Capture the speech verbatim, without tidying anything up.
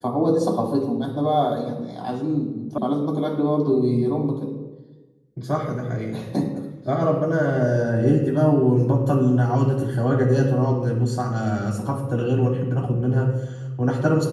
فهو دي ثقافتهم. احنا بقى يعني عايزين نتفرج على ناكل اكل برضه ويرم كده. صح، ده حقيقي. اه، ربنا يهدي بقى ونبطل عودة الخواجة ديت، ونقعد نبص على ثقافة الغير ونحب ناخد منها ونحترم